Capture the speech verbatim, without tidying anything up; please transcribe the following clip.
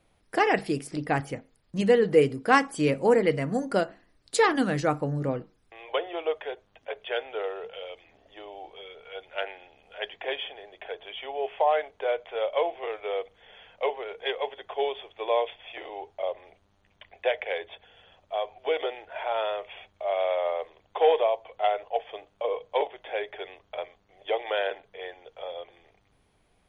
Care ar fi explicația? Nivelul de educație, orele de muncă, ce anume joacă un rol? When you look at, at gender um, you, uh, and, and education indicators, you will find that uh, over the over over the course of the last few um, decades, um, women have um, caught up and often uh, overtaken um, young men in um,